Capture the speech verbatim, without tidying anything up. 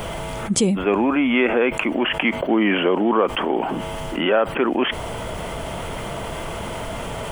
जरूरी ये है कि उसकी कोई जरूरत हो या फिर उस